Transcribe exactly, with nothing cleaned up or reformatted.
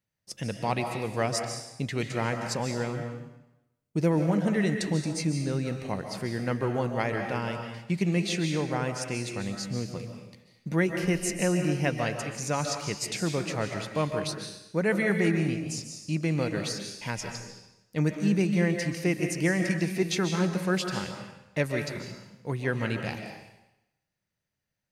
and a body full of rust into a drive that's all your own? With over one hundred twenty-two million parts for your number one ride or die, you can make sure your ride stays running smoothly. Brake kits, L E D headlights, exhaust kits, turbochargers, bumpers, whatever your baby needs, eBay Motors has it. And with eBay Guaranteed Fit, it's guaranteed to fit your ride the first time, every time, or your money back.